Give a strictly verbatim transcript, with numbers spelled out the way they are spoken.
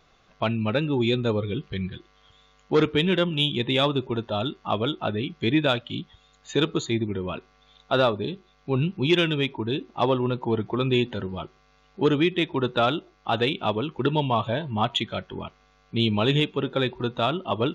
பன்மடங்கு உயர்ந்தவர்கள் பெண்கள். ஒரு பெண்ணிடம் நீ எதையாவது கொடுத்தால் அவள் அதை பெரிதாக்கி சிறப்பு செய்து விடுவாள். அதாவது உன் உயிரணுவை கொடு, அவள் உனக்கு ஒரு குழந்தையை தருவாள். ஒரு வீட்டை கொடுத்தால் அதை அவள் குடும்பமாக மாற்றி காட்டுவாள். நீ மளிகை பொருட்களை கொடுத்தால் அவள்